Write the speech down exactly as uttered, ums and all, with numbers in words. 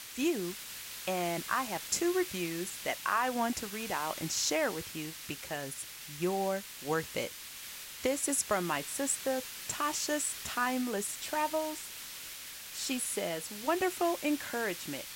few, and I have two reviews that I want to read out and share with you because you're worth it. This is from my sister Tasha's Timeless Travels. She says, wonderful encouragement.